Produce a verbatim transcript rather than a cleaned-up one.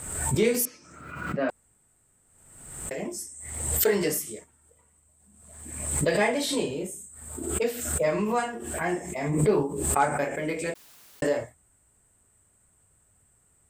gives the fringes here. The condition is if M one and M two are perpendicular to each other,